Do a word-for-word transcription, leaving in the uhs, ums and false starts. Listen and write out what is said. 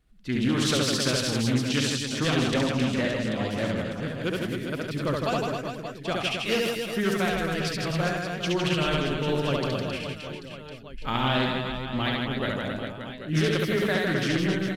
Dude, you were so successful, you just truly don't need that in your life ever. Good for you. You got the two cars. But, Josh, if Fear Factor makes a comeback, George and I would both like to lunch. I might regret that. You think a Fear Factor Junior